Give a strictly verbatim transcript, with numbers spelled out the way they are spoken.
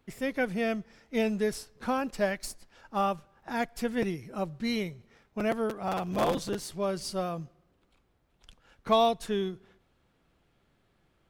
We think of him in this context of activity, of being. Whenever uh, Moses was um, called to